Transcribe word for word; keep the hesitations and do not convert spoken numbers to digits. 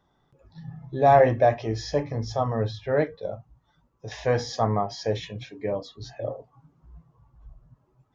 Larry Bakk's second summer as director, the first summer session for girls was held.